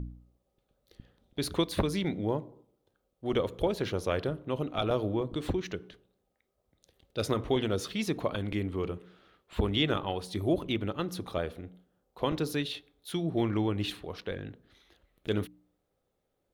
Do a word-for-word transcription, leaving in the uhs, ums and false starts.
Bis kurz vor sieben Uhr wurde auf preußischer Seite noch in aller Ruhe gefrühstückt. Dass Napoleon das Risiko eingehen würde, von Jena aus die Hochebene anzugreifen, konnte sich zu Hohenlohe nicht vorstellen, denn im